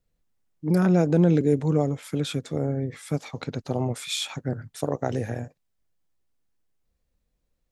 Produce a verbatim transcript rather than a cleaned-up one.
لا لا، ده انا اللي جايبه له على الفلاشة فتحه كده طالما مفيش حاجة نتفرج عليها يعني.